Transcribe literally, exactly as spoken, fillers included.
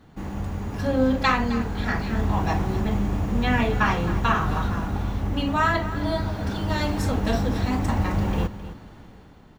คือการหาทางออกแบบนี้มันง่ายไปหรือเปล่าอะคะมินว่าเรื่องที่ง่ายที่สุดก็คือแค่จัดการตัวเอง